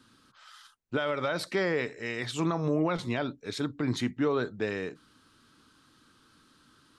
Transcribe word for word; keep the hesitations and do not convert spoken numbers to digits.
La verdad es que eh, es una muy buena señal. Es el principio de, de